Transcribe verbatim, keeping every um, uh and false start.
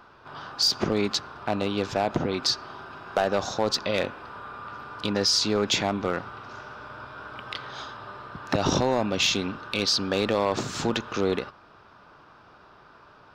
spread and evaporate by the hot air in the sealed chamber. The whole machine is made of food grade